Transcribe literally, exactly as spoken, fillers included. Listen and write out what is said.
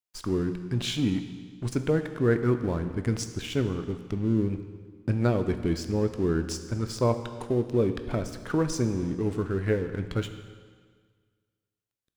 Squirt and she was a dark gray outline against the shimmer of the moon, and now they faced northwards, and the soft, cold light passed caressingly over her hair and touched